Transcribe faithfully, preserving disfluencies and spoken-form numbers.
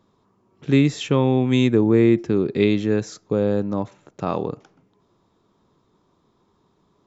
please show me the way to Asia Square North Tower